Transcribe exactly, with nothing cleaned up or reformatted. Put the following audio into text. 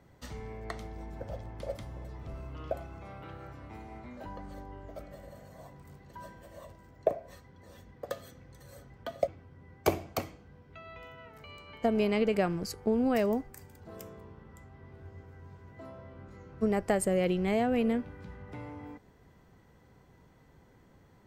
También agregamos un huevo, una taza de harina de avena